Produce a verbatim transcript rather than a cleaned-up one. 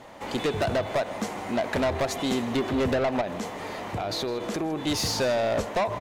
kita tak dapat nak kenal pasti dia punya dalaman. uh, So through this uh, talk